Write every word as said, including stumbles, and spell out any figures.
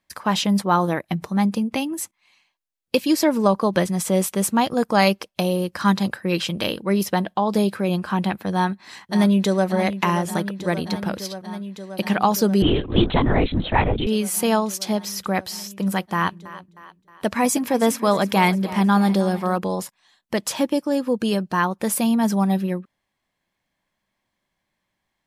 questions while they're implementing things. If you serve local businesses, this might look like a content creation day where you spend all day creating content for them and yeah. then you deliver then it you as deliver, like ready to post. It could also be lead generation strategies, sales tips, scripts, things like that. The pricing for this will again depend on the deliverables, but typically will be about the same as one of your